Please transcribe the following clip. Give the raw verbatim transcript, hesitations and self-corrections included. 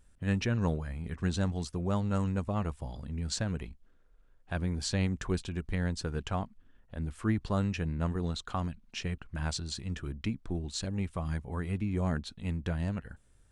In a general way, it resembles the well-known Nevada Fall in Yosemite, having the same twisted appearance at the top and the free plunge in numberless comet-shaped masses into a deep pool seventy-five or eighty yards in diameter.